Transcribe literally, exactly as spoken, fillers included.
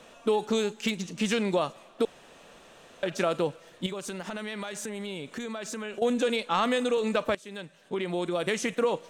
또 그 기준과 또 할지라도 이것은 하나님의 말씀이니 그 말씀을 온전히 아멘으로 응답할 수 있는 우리 모두가 될 수 있도록